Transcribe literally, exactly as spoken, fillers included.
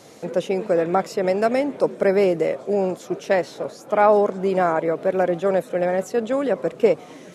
trentacinque del maxi emendamento prevede un successo straordinario per la Regione Friuli Venezia Giulia perché